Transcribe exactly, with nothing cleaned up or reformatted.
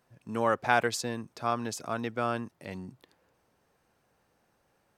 Nora Patterson, Thomas Oniban, and